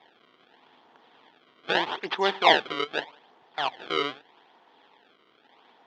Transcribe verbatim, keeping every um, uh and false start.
It's worth it.